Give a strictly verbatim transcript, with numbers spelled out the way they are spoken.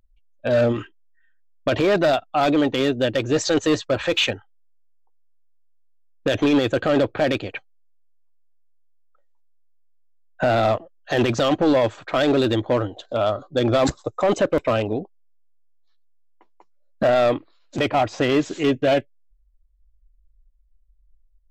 Um, but here the argument is that existence is perfection. That means it's a kind of predicate. Uh, and the example of triangle is important. Uh, the example, the concept of triangle, um, Descartes says, is that